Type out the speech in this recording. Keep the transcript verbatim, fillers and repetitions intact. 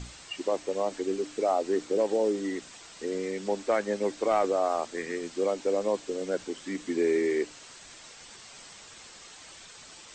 ci passano anche delle strade, però poi eh, montagna inoltrata eh, durante la notte non è possibile